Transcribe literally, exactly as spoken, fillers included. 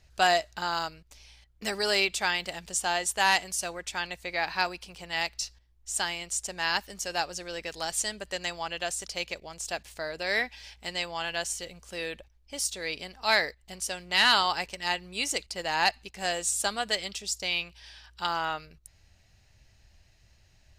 but um, they're really trying to emphasize that, and so we're trying to figure out how we can connect science to math, and so that was a really good lesson. But then they wanted us to take it one step further, and they wanted us to include history and art, and so now I can add music to that because some of the interesting um,